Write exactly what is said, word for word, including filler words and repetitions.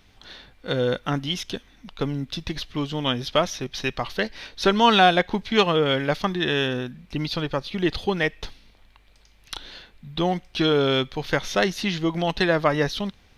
euh, un disque, comme une petite explosion dans l'espace, c'est parfait. Seulement la, la coupure, euh, la fin d'émission des particules est trop nette. Donc euh, pour faire ça, ici je vais augmenter la variation